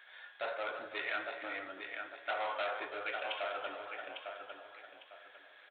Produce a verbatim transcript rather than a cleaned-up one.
Das sollten Sie ernst nehmen. Darauf weist die Berichterstatterin.